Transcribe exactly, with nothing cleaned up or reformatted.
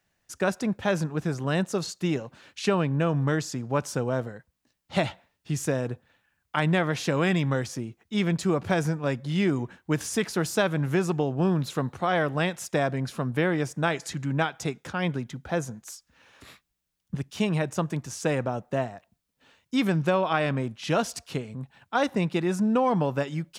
disgusting peasant with his lance of steel, showing no mercy whatsoever. "Heh," he said, "I never show any mercy, even to a peasant like you, with six or seven visible wounds from prior lance stabbings from various knights who do not take kindly to peasants." The king had something to say about that. "Even though I am a just king, I think it is normal that you